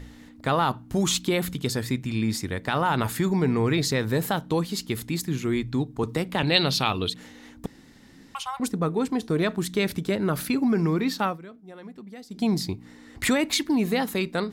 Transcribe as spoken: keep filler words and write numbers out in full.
Καλά, πού σκέφτηκες αυτή τη λύση, ρε? Καλά, να φύγουμε νωρίς, ε, δεν θα το έχει σκεφτεί στη ζωή του ποτέ κανένας άλλος. Στην παγκόσμια ιστορία που σκέφτηκε να φύγουμε νωρίς αύριο για να μην τον πιάσει η κίνηση. Πιο έξυπνη ιδέα θα ήταν